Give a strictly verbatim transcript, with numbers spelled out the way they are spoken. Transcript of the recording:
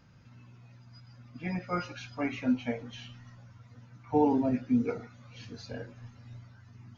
Jennifer's expression changed. "Pull my finger," she said.